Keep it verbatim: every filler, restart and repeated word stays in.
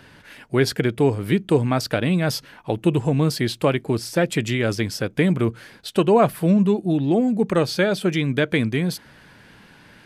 O escritor Vítor Mascarenhas, autor do romance histórico Sete Dias em Setembro, estudou a fundo o longo processo de independência